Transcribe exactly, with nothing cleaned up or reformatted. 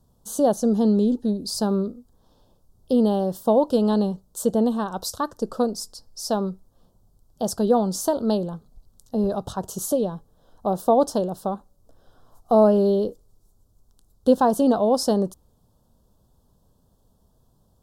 ser simpelthen Melby som en af forgængerne til denne her abstrakte kunst, som Asger Jorn selv maler øh, og praktiserer og er fortaler for. Og øh, det er faktisk en af årsagerne